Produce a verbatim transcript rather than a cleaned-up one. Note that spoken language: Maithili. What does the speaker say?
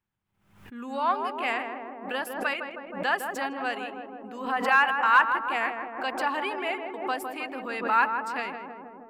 लुओंगकेँ बृहस्पति दस जनवरी दू हजार आठ केँ कचहरीमे उपस्थित होयबाक छै।